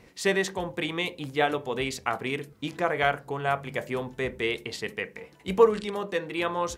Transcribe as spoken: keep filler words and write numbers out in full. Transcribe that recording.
se descomprime y ya lo podéis abrir y cargar con la aplicación P P S P P. Y por último tendríamos